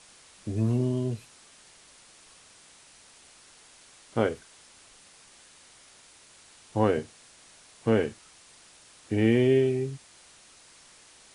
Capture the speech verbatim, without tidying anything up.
うーん。はい。はい。はい。ええ。